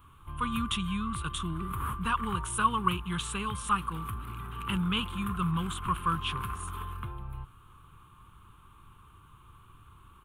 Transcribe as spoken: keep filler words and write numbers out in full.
for you to use a tool that will accelerate your sales cycle and make you the most preferred choice.